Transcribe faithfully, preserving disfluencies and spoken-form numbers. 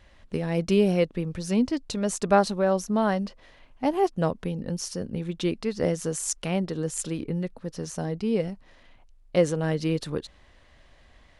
The idea had been presented to Mister Butterwell's mind, and had not been instantly rejected as a scandalously iniquitous idea, as an idea to which